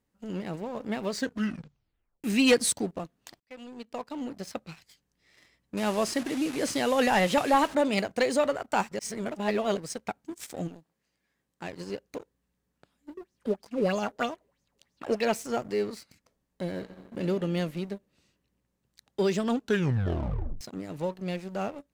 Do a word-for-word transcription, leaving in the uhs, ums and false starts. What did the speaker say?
Minha avó, minha avó sempre via, desculpa, porque me toca muito essa parte. Minha avó sempre me via assim, ela olhava, já olhava pra mim, era três horas da tarde, assim, vai, olha, você tá com fome. Aí eu dizia, tô, tô com ela, tá? Mas graças a Deus, é, melhorou minha vida. Hoje eu não tenho essa minha avó que me ajudava.